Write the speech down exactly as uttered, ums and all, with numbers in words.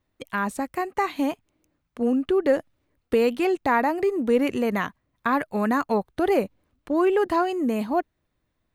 ᱟᱸᱥ ᱟᱠᱟᱱ ᱛᱟᱦᱮᱸ ᱯᱩᱱ ᱴᱩᱰᱟᱹᱜ ᱯᱮ ᱜᱮᱞ ᱴᱟᱲᱟᱝ ᱨᱤᱧ ᱵᱮᱨᱮᱫ ᱞᱮᱱᱟ ᱟᱨ ᱚᱱᱟ ᱚᱠᱛᱚ ᱨᱮ ᱯᱳᱭᱞᱳ ᱫᱷᱟᱣ ᱤᱧ ᱱᱮᱦᱚᱨ